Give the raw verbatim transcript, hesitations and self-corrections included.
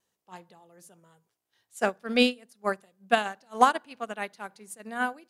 five dollars a month. So for me, it's worth it. But a lot of people that I talked to said, no, we